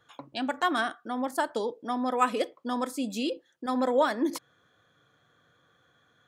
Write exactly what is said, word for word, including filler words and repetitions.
Yang pertama, nomor satu, nomor wahid, nomor siji, nomor one.